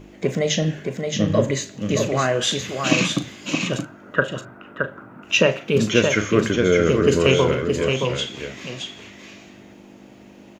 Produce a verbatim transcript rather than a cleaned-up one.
definition definition mm-hmm. of this these mm-hmm. wires these wires just just just, just check this just check refer this, to just the this table uh, these yes, tables right, yeah. yes